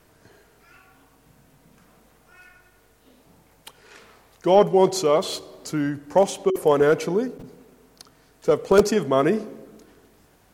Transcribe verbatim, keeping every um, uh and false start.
God wants us to prosper financially, to have plenty of money,